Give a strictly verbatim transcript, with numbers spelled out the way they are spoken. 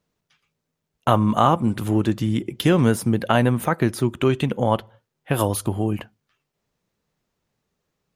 Am Abend wurde die Kirmes mit einem Fackelzug durch den Ort herausgeholt.